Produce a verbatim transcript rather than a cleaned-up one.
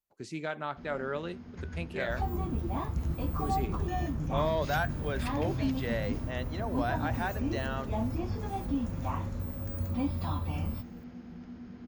because he got knocked out early with the pink hair. Who's he? Oh, that was O B J. And you know what? I had him down. This stop is